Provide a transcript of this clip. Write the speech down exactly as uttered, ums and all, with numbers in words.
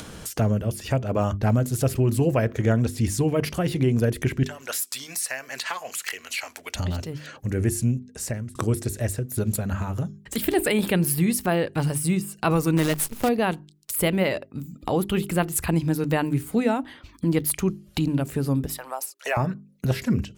es damit auf sich hat, aber damals ist das wohl so weit gegangen, dass die so weit Streiche gegenseitig gespielt haben, dass Dean Sam Enthaarungscreme ins Shampoo getan Richtig. hat. Und wir wissen, Sams größtes Asset sind seine Haare. Ich finde das eigentlich ganz süß, weil, was heißt süß, aber so in der letzten Folge hat Sam mir ausdrücklich gesagt, es kann nicht mehr so werden wie früher. Und jetzt tut Dean dafür so ein bisschen was. Ja, das stimmt.